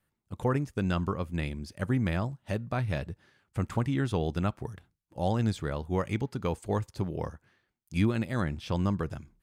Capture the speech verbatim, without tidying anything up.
according to the number of names, every male, head by head, from twenty years old and upward, all in Israel, who are able to go forth to war. You and Aaron shall number them.